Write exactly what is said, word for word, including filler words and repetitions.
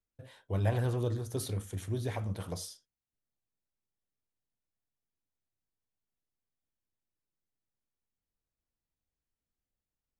ولا هل هتفضل تصرف في الفلوس دي لحد ما تخلص؟